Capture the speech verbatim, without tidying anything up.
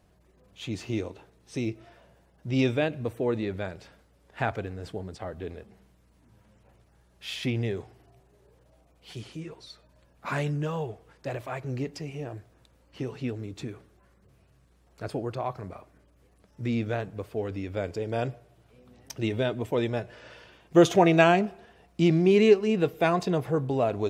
she's healed. See, the event before the event happened in this woman's heart, didn't it? She knew. He heals. I know that if I can get to him, he'll heal me too. That's what we're talking about. The event before the event. Amen? The event before the event. Verse twenty-nine, immediately the fountain of her blood was